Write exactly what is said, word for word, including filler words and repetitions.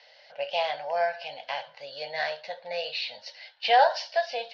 began working at the United Nations, just as it